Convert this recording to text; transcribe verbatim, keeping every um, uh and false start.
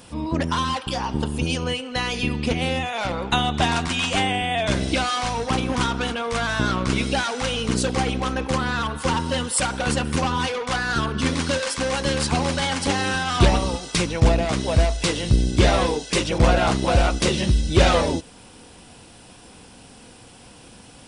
I got the feeling that you care about the air. Yo, why you hopping around? You got wings, so why you on the ground? Flap them suckers and fly around. You could explore this whole damn town. Yo, pigeon, what up, what up, pigeon? Yo, pigeon, what up, what up, pigeon? Yo.